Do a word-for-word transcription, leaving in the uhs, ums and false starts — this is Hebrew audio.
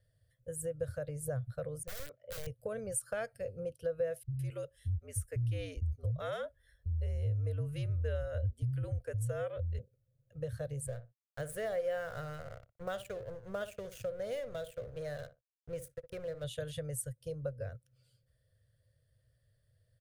זה בחריזה, חרוזים, כל משחק מתלווה, אפילו משחקי תנועה, מלווים בדקלום קצר בחריזה. אז זה היה משהו, משהו שונה, משהו מהמשחקים למשל שמשחקים בגן.